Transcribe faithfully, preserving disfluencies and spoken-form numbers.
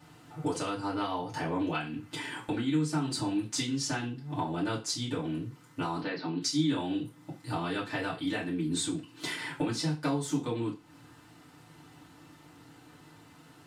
我找他到台湾玩，我们一路上从金山哦玩到基隆，然后再从基隆然后要开到宜兰的民宿，我们下高速公路。